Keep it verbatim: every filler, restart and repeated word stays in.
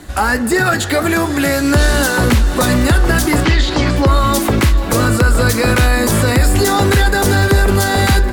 А девочка влюблена, понятно без лишних слов. Глаза загораются, если он рядом, наверное,